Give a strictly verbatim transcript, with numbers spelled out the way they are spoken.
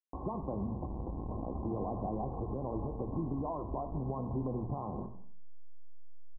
something. I feel like I accidentally hit the D V R button one too many times.